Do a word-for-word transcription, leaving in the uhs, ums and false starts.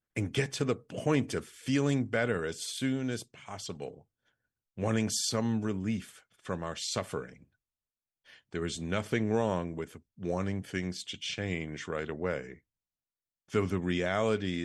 and get to the point of feeling better as soon as possible, wanting some relief from our suffering. There is nothing wrong with wanting things to change right away, though the reality